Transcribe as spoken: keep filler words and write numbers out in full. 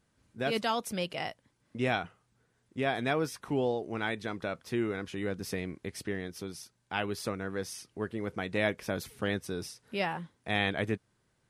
That's, the adults make it. Yeah. Yeah, and that was cool when I jumped up, too, and I'm sure you had the same experience. Was I was so nervous working with my dad because I was Francis. Yeah. And I did